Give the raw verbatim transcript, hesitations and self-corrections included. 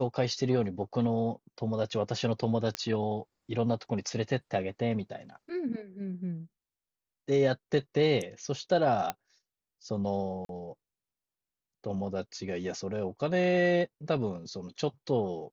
紹介してるように僕の友達、私の友達をいろんなとこに連れてってあげて、みたいな。うんうんうんうん。でやってて、そしたら、その友達が、いや、それお金、多分、そのちょっと